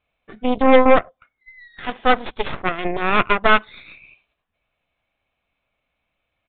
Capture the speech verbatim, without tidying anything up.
wie du halt vorsichtig sein, ne? Aber